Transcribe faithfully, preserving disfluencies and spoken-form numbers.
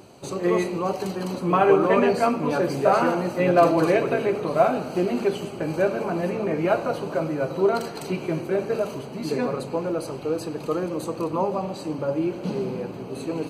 Nosotros eh, no atendemos Mario Eugenio Campos está en la boleta electoral. Tienen que suspender de manera inmediata su candidatura y que enfrente la justicia. Le corresponde a las autoridades electorales. Nosotros no vamos a invadir eh, atribuciones.